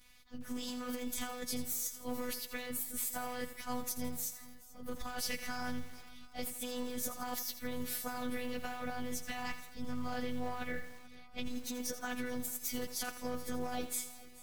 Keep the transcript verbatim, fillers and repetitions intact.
A gleam of intelligence overspreads the stolid countenance of the Pasha Khan, as seeing his offspring floundering about on his back in the mud and water, and he gives utterance to a chuckle of delight.